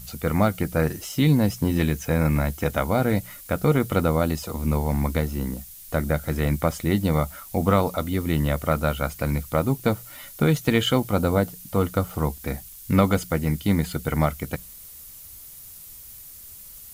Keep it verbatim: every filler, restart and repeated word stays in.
супермаркета сильно снизили цены на те товары, которые продавались в новом магазине. Тогда хозяин последнего убрал объявление о продаже остальных продуктов, то есть решил продавать только фрукты. Но господин Ким из супермаркета